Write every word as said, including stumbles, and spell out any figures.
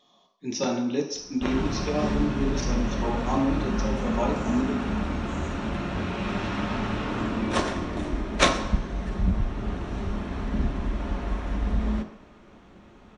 In seinen letzten Lebensjahren wurde seine Frau Anne der Zauberei angeboten.